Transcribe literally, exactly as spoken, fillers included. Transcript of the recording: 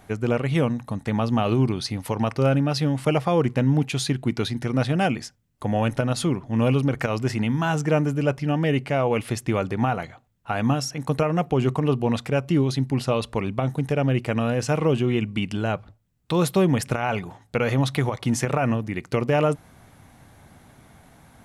de la región, con temas maduros y en formato de animación, fue la favorita en muchos circuitos internacionales, como Ventana Sur, uno de los mercados de cine más grandes de Latinoamérica, o el Festival de Málaga. Además, encontraron apoyo con los bonos creativos impulsados por el Banco Interamericano de Desarrollo y el BID Lab. Todo esto demuestra algo, pero dejemos que Joaquín Serrano, director de Alas